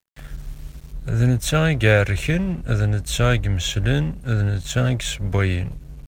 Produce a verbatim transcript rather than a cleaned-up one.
D netta i iɛerken, d netta i imeslen, d netta i yessewwayen.